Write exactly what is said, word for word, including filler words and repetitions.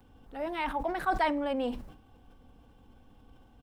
แล้วยังไงเขาก็ไม่เข้าใจมึงเลยนี่